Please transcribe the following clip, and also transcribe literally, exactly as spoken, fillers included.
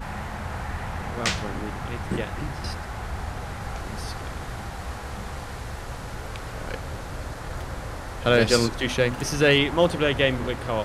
Well, we need to get east. Hello, yes. Gentlemen, Touche. This is a multiplayer game with co-op.